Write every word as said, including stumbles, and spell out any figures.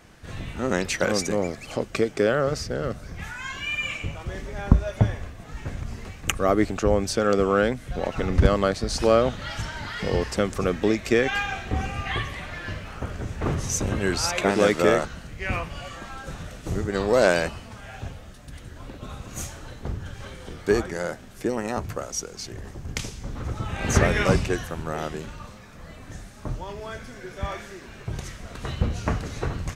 Oh, interesting. Oh, oh, hook kick there, us, yeah. Robbie controlling the center of the ring, walking him down nice and slow. A little attempt for an oblique kick. Sanders kind of uh, moving away. Big uh, feeling out process here. Inside leg kick from Robbie. One, one, two, that's all you need.